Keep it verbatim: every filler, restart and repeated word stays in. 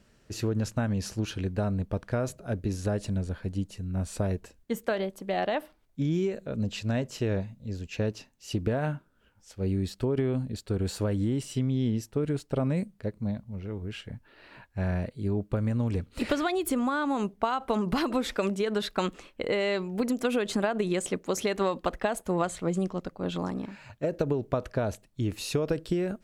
Сегодня с нами и слушали данный подкаст, обязательно заходите на сайт История тебя РФ и начинайте изучать себя, свою историю, историю своей семьи, историю страны, как мы уже выше э, и упомянули. И позвоните мамам, папам, бабушкам, дедушкам. Э, будем тоже очень рады, если после этого подкаста у вас возникло такое желание. Это был подкаст «И все-таки».